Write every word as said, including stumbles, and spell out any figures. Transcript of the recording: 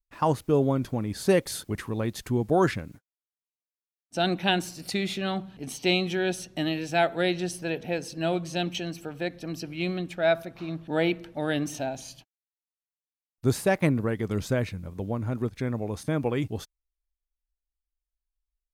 House Bill one twenty-six, which relates to abortion. It's unconstitutional, it's dangerous, and it is outrageous that it has no exemptions for victims of human trafficking, rape, or incest. The second regular session of the one hundredth General Assembly will